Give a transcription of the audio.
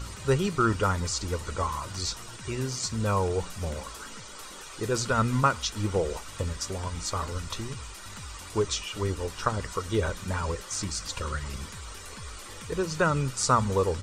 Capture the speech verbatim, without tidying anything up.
The Hebrew dynasty of the gods is no more. It has done much evil in its long sovereignty, which we will try to forget now it ceases to reign. It has done some little